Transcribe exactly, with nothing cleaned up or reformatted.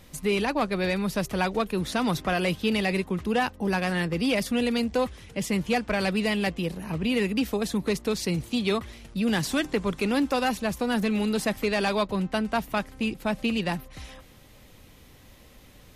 Desde el agua que bebemos hasta el agua que usamos para la higiene, la agricultura o la ganadería, es un elemento esencial para la vida en la tierra. Abrir el grifo es un gesto sencillo y una suerte, porque no en todas las zonas del mundo se accede al agua con tanta facilidad.